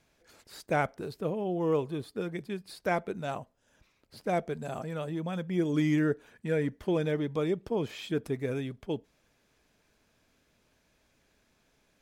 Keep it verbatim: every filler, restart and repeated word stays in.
Stop this. The whole world, just, just stop it now. Stop it now. You know, you want to be a leader. You know, you're pulling everybody. You pull shit together. You pull